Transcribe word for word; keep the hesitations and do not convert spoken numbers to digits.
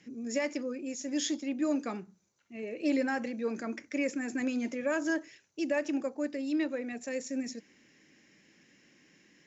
взять его и совершить ребенком или над ребенком крестное знамение три раза и дать ему какое-то имя во имя Отца и Сына и Святого.